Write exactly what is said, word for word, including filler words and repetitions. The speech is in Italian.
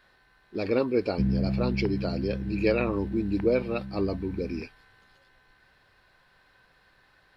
La Gran Bretagna, la Francia e l'Italia dichiararono quindi guerra alla Bulgaria.